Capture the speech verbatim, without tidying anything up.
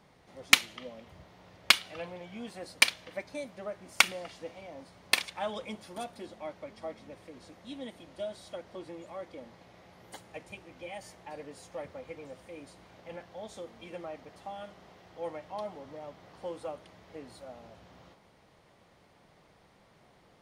versus one. And I'm going to use this, if I can't directly smash the hands, I will interrupt his arc by charging the face. So even if he does start closing the arc in, I take the gas out of his strike by hitting the face, and also either my baton or my arm will now close up his uh,